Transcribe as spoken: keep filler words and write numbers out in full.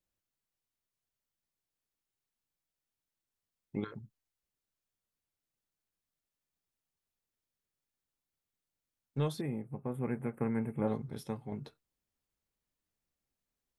لا. No, sí, papás ahorita actualmente, claro, están juntos.